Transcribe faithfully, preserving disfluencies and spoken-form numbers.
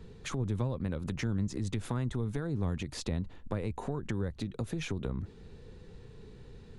Cultural development of the Germans is defined to a very large extent by a court-directed officialdom.